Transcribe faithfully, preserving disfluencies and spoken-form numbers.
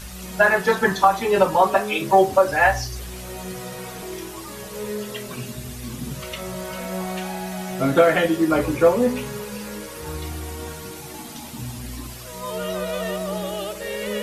that have just been touching in the month of April possessed? I'm sorry, handing you my controller?